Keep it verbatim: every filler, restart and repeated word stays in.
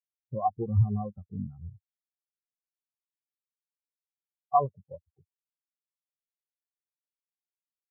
tuo apurahalautakunnalle. Alkupotku.